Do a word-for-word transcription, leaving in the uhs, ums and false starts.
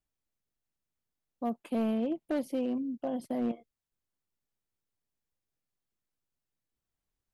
Ok, pues sí, me parece bien.